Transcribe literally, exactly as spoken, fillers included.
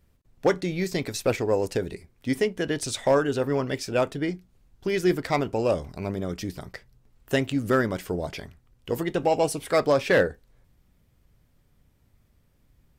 What do you think of special relativity? Do you think that it's as hard as everyone makes it out to be? Please leave a comment below and let me know what you think. Thank you very much for watching. Don't forget to blah blah subscribe blah share.